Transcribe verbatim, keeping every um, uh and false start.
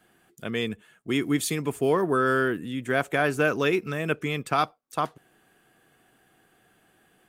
I mean, we we've seen it before where you draft guys that late and they end up being top top.